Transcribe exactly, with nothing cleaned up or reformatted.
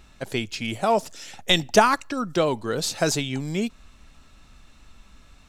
F H E Health, and Doctor Dogres has a unique